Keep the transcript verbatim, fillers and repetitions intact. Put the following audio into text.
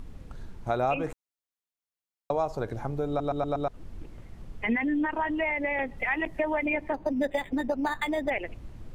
هلا بك. واصلك الحمد لله. لا لا لا لا. انا المره اللي انا توني اتصل بك احمد الله على ذلك.